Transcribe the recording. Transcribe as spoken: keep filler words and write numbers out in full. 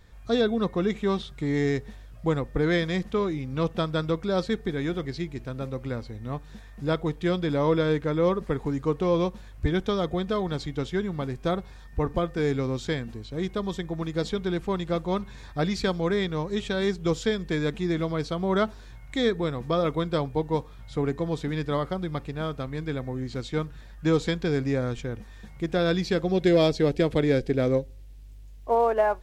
Hay algunos colegios que, bueno, prevén esto y no están dando clases, pero hay otros que sí que están dando clases, ¿no? La cuestión de la ola de calor perjudicó todo, pero esto da cuenta de una situación y un malestar por parte de los docentes. Ahí estamos en comunicación telefónica con Alicia Moreno. Ella es docente de aquí de Loma de Zamora, que, bueno, va a dar cuenta un poco sobre cómo se viene trabajando y más que nada también de la movilización de docentes del día de ayer. ¿Qué tal, Alicia? ¿Cómo te va? Sebastián Faría de este lado. Hola,